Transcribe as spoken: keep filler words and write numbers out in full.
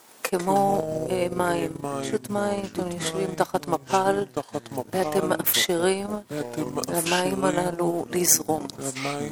כמו מים, פשוט מים, אתם יושבים תחת מפל ואתם מאפשרים למים הללו לזרום.